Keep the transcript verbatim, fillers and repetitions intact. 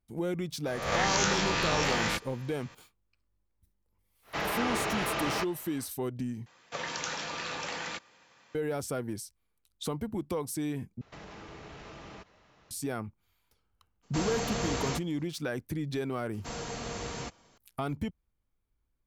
wey reach like how many thousands of dem full streets to show face for di burial service. Some pipo tok say see am. Di wakekeeping continue reach like three January and pipo